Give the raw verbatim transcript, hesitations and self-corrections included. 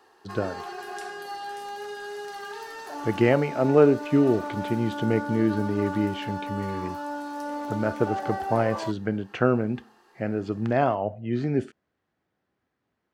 is done. The G A M I unleaded fuel continues to make news in the aviation community. The method of compliance has been determined, and as of now, using the